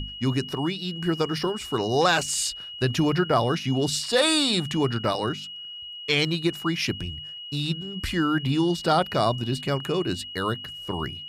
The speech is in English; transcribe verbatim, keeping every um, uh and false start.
You'll get three Eden Pure Thunderstorms for less than two hundred dollars. You will save two hundred dollars, and you get free shipping. Eden Pure Deals dot com. The discount code is Eric three.